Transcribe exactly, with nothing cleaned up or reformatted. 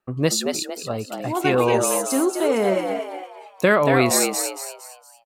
this week. Like, I feel stupid. They're always